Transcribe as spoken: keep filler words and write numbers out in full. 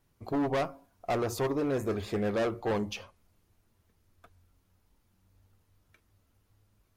Cuba, a las órdenes del general Concha.